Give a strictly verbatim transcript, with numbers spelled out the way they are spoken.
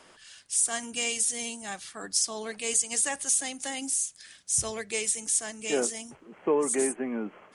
sun gazing. I've heard solar gazing. Is that the same things? Solar gazing, sun gazing? Yes. Solar gazing is